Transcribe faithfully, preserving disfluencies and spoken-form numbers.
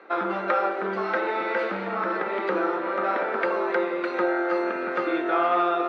रामदास माये माने रामदास माये सीता